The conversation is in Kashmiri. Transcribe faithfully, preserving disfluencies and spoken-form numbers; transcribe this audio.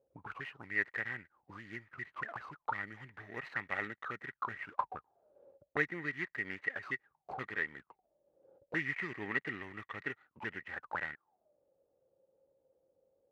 بہٕ چھُس اُمید کران ییٚمہِ پھِرِ چھِ اَسہِ کامہِ ہُنٛد بور سنٛبھالنہٕ خٲطرٕ کٲفی اَکُل پٔتمہِ ؤرۍ یہِ کٔمی چھِ اَسہِ کھۄگرٲمٕتۍ تہٕ یہِ چھُ رُونہٕ تہٕ لونہٕ خٲطرٕ جدوجہد کران